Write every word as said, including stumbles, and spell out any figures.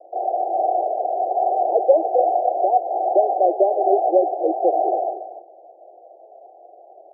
I don't think that dunk by Dominique was a fifty.